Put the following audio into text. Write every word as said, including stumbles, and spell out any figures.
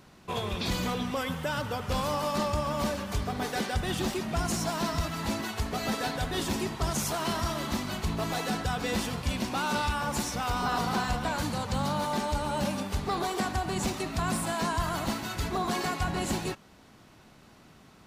Mamãe tá dodói, papai dá beijo que passa, papai dá beijo que passa, papai dá beijo que passa. Papai tá dodói, mamãe dá beijo que passa, mamãe dá beijo que passa.